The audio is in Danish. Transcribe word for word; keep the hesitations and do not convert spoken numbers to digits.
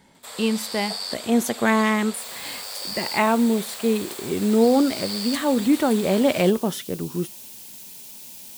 Insta. Der er Instagram. Der er måske nogen... Vi har jo lyttere i alle aldre, skal du huske.